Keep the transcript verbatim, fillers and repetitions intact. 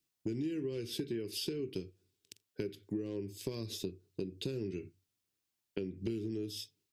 The nearby city of Ceuta had grown faster than Tanger, and business